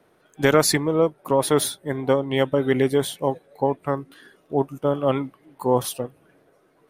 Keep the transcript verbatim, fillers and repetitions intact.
There are similar crosses in the nearby villages of Chawton, Woolton and Gorstone.